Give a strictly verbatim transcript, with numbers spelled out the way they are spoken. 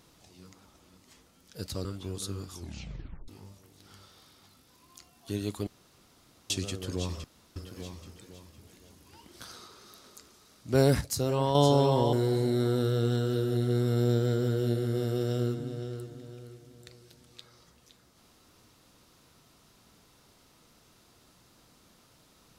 اطاعت بغضه بخون، گریه کن چی که تو راه به احترام